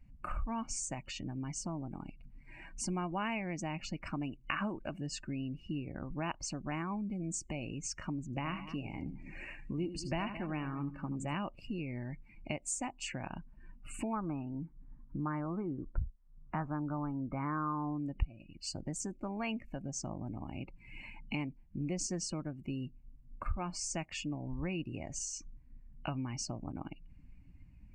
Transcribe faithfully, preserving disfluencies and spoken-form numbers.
cross-section of my solenoid. So my wire is actually coming out of the screen here, wraps around in space, comes back in, loops back around, comes out here, et cetera, forming my loop as I'm going down the page. So this is the length of the solenoid, and this is sort of the cross-sectional radius of my solenoid.